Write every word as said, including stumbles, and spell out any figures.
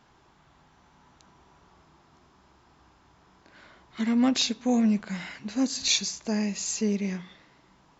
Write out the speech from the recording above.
аромат шиповника двадцать шестая серия